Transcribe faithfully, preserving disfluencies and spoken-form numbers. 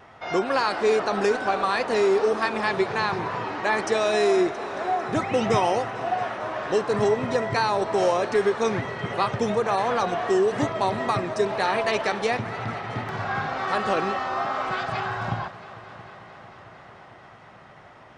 Đúng là khi tâm lý thoải mái thì U hai mươi hai Việt Nam đang chơi rất bùng nổ. Một tình huống dâng cao của Triệu Việt Hưng và cùng với đó là một cú vút bóng bằng chân trái đầy cảm giác. Thanh Thịnh.